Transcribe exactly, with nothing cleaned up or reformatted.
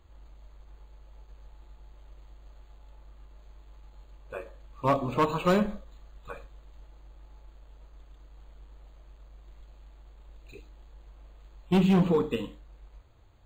طيب مش واضحة شوية؟ طيب اوكي مين فيهم فوق التاني؟